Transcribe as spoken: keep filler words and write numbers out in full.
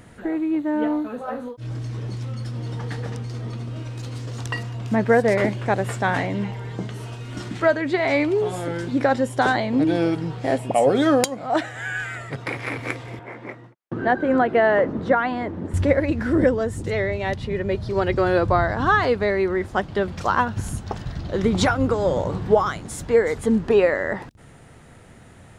Pretty though. Yeah, my brother got a Stein. Brother James, Hi. He got a Stein. I did. Yes. How are you? Nothing like a giant, scary gorilla staring at you to make you want to go into a bar. Hi, very reflective glass. The jungle, wine, spirits, and beer.